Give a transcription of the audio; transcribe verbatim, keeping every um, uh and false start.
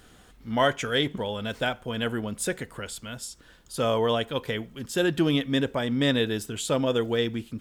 March or April, and at that point everyone's sick of Christmas. So we're like, okay, instead of doing it minute by minute, is there some other way we can